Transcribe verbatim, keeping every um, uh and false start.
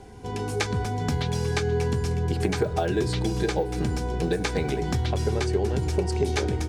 Ich bin für alles Gute offen und empfänglich. Affirmationen von Skin Learning.